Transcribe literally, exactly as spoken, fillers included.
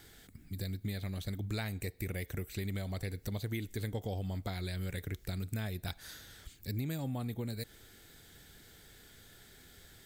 miten nyt minä sanoisin, niin kuin blankettirekryksi, eli nimenomaan teetettä se viltti sen koko homman päälle ja myö rekryttää nyt näitä. Et nimenomaan niin kuin, että